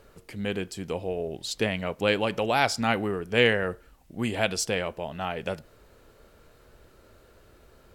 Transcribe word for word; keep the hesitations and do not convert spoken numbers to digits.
committed to the whole staying up late. Like the last night we were there, we had to stay up all night. That